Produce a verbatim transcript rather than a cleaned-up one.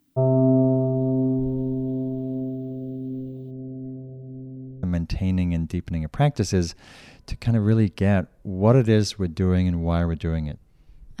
Maintaining and deepening a practice is to kind of really get what it is we're doing and why we're doing it.